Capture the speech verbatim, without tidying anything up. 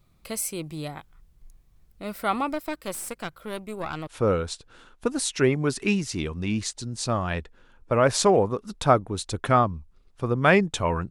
Kese bia. Mframa befa kese kakra bi wa ano. First, for the stream was easy on the eastern side, but I saw that the tug was to come, for the main torrent